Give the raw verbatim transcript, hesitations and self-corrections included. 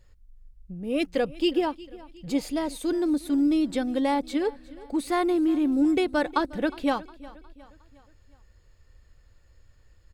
में त्रभकी गेआ जिसलै सुन्न मसुन्ने जंगलै च कुसै ने मेरे मूंढे पर हत्थ रक्खेआ।